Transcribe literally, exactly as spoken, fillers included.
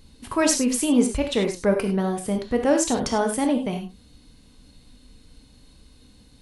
Of course, we've seen his pictures, broken Millicent, but those don't tell us anything.